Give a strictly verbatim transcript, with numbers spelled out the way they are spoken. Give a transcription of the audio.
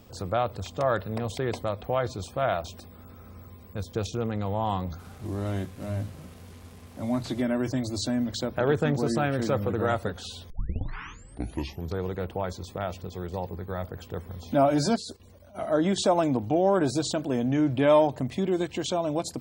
It's about to start, and you'll see it's about twice as fast. It's just zooming along. Right, right. And once again, everything's the same except for everything's the, the same except for the graphics. graphics. This one's able to go twice as fast as a result of the graphics difference. Now, is this? Are you selling the board? Is this simply a new Dell computer that you're selling? What's the